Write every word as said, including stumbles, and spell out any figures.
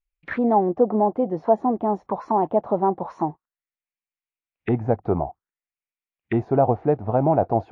prix n'ont augmenté de soixante-quinze pour cent à quatre-vingts pour cent. Exactement. Et cela reflète vraiment la tension